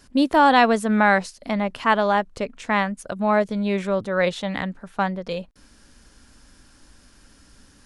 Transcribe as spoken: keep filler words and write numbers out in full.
Methought I was immersed in a cataleptic trance of more than usual duration and profundity.